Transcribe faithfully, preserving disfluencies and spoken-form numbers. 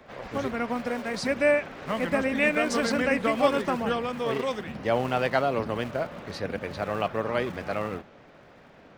Bueno, pero con treinta y siete, no, que, que te alineen en sesenta y cinco Modric, no está mal. Estoy hablando de Rodri. Ya una década, los noventa, que se repensaron la prórroga y inventaron